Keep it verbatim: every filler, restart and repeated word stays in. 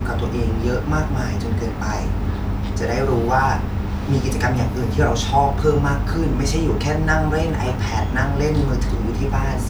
กับตัวเองเยอะมากมายจนเกินไปจะได้รู้ว่ามีกิจกรรมอย่างอื่นที่เราชอบเพิ่มมากขึ้นไม่ใช่อยู่แค่นั่งเล่น ไอแพด นั่งเล่นมือถืออยู่ที่บ้าน